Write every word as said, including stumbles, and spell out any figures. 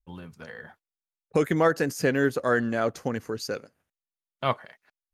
live there. Pokemarts and centers are now twenty-four seven. Okay.